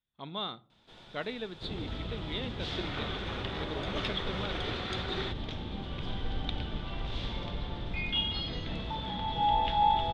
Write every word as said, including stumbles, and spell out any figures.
அம்மா, கடையில் வச்சு கிட்ட ஏன் கத்துறீங்க? எனக்கு ரொம்ப கஷ்டமா இருக்கு.